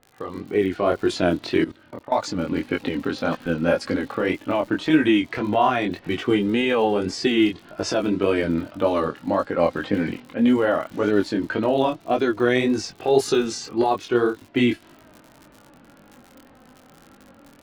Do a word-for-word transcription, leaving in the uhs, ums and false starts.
from eighty-five percent to approximately fifteen percent, then that's going to create an opportunity combined between meal and seed, a seven billion dollars market opportunity, a new era, whether it's in canola, other grains, pulses, lobster, beef,